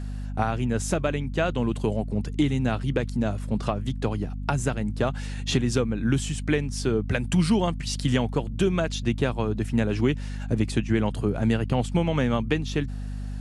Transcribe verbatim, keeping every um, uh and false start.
À Aryna Sabalenka, dans l'autre rencontre, Elena Rybakina affrontera Victoria Azarenka. Chez les hommes, le suspense plane toujours hein, puisqu'il y a encore deux matchs d'écart de finale à jouer avec ce duel entre Américains en ce moment même. Hein, Ben Shelton